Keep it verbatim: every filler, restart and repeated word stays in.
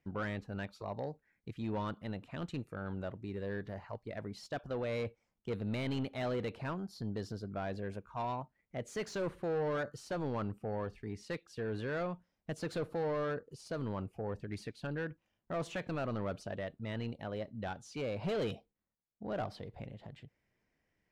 brand to the next level. If you want an accounting firm that'll be there to help you every step of the way, give Manning Elliott Accountants and Business Advisors a call at six oh four, seven one four, three six zero zero, at six oh four, seven one four, three six zero zero, or else check them out on their website at manning elliott dot c a. Haley, what else are you paying attention?